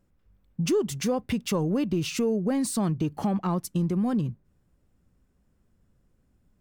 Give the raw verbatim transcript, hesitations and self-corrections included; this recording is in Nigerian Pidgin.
Jude draw picture wey dey show when sun dey come out in the morning.